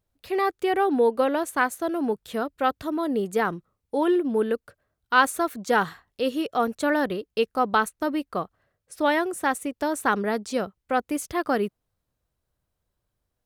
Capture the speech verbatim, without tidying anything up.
ଦାକ୍ଷିଣାତ୍ୟର ମୋଗଲ ଶାସନମୁଖ୍ୟ ପ୍ରଥମ ନିଜାମ୍ ଉଲ୍ ମୁଲ୍କ୍ ଆସଫ୍ ଜାହ୍ ଏହି ଅଞ୍ଚଳରେ ଏକ ବାସ୍ତବିକ ସ୍ୱୟଂଶାସିତ ସାମ୍ରାଜ୍ୟ ପ୍ରତିଷ୍ଠା କରି ।